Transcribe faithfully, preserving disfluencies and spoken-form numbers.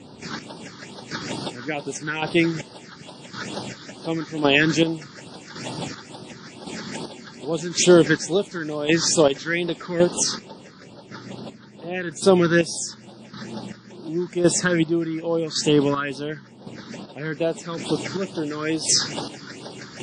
I've got this knocking coming from my engine. I wasn't sure if it's lifter noise, so I drained a quarts, added some of this Lucas heavy duty oil stabilizer. I heard that helps with lifter noise.